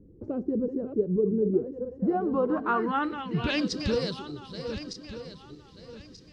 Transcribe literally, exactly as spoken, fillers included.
Them body around bench players.